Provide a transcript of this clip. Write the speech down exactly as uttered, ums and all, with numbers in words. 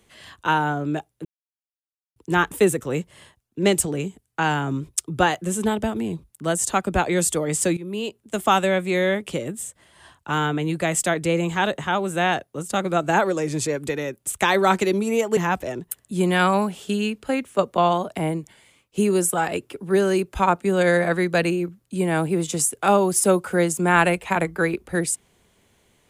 um, not physically, mentally. Um, but this is not about me. Let's talk about your story. So you meet the father of your kids, um, and you guys start dating. How did, how was that? Let's talk about that relationship. Did it skyrocket immediately happen? You know, he played football and he was like really popular. Everybody, you know, he was just, oh, so charismatic, had a great person.